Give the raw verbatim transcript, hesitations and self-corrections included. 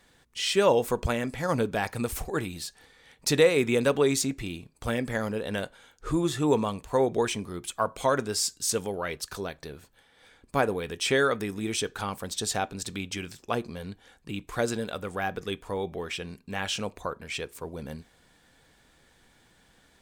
shill for Planned Parenthood back in the forties. Today, the N double A C P, Planned Parenthood, and a who's who among pro-abortion groups are part of this civil rights collective. By the way, the chair of the leadership conference just happens to be Judith Lightman, the president of the rabidly pro-abortion National Partnership for Women.